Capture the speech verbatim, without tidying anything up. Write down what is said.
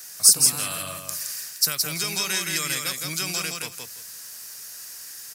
맞습니다. 자, 공정거래위원회가 공정거래법